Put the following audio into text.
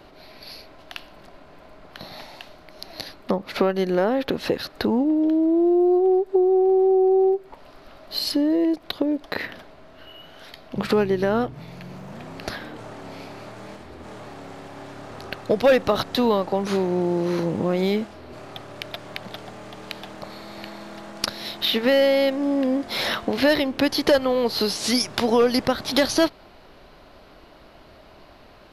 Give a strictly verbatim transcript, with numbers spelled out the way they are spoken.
Donc je dois aller là, je dois faire tout ces trucs. Donc je dois aller là. On peut aller partout hein, quand vous, vous voyez. Je vais vous faire une petite annonce aussi pour les parties d'airsoft.